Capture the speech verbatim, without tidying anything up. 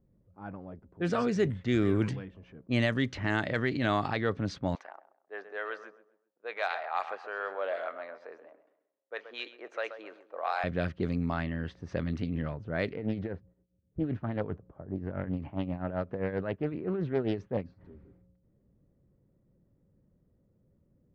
I don't like the police. There's always a dude in every town. Every you know, I grew up in a small town. There's, there was the, the guy, officer, whatever. I'm not gonna say his name, but he. It's like he thrived off giving minors to seventeen-year-olds, right? And he just he would find out what the parties are, and he'd hang out out there. Like it, it was really his thing.